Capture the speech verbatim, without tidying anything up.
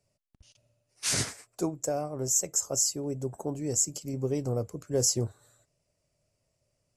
Tôt ou tard, le sex ratio est donc conduit à s'équilibrer dans la population.